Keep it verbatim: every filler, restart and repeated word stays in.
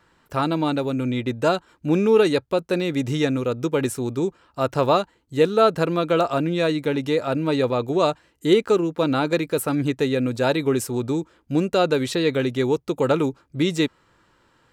ಸ್ಥಾನಮಾನವನ್ನು ನೀಡಿದ್ದ ಮುನ್ನೂರ ಎಪ್ಪತ್ತನೇ ವಿಧಿಯನ್ನು ರದ್ದುಪಡಿಸುವುದು ಅಥವಾ ಎಲ್ಲಾ ಧರ್ಮಗಳ ಅನುಯಾಯಿಗಳಿಗೆ ಅನ್ವಯವಾಗುವ ಏಕರೂಪ ನಾಗರಿಕ ಸಂಹಿತೆಯನ್ನು ಜಾರಿಗೊಳಿಸುವುದು ಮುಂತಾದ ವಿಷಯಗಳಿಗೆ ಒತ್ತು ಕೊಡಲು ಬಿಜೆಪಿ